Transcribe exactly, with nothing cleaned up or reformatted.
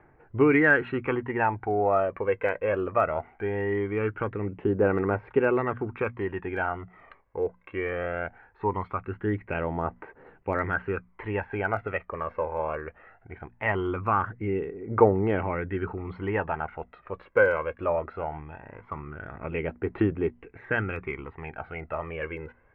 Börja kika lite grann på, på vecka elva då. Det är, vi har ju pratat om det tidigare, men de här skrällarna fortsätter ju lite grann. Och eh, så de statistik där om att bara de här tre senaste veckorna så har liksom elva i, gånger har divisionsledarna fått, fått spö av ett lag som, som har legat betydligt sämre till och som alltså inte har mer vinst